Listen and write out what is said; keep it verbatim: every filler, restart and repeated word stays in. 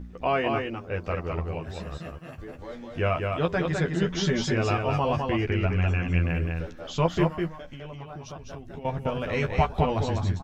Aina, Aina ei tarvitse olla huolissaan. Ja, ja jotenkin se yksin siellä omalla piirillä meneminen sopii ilmakusasun kohdalle, ei ole pakko olla siis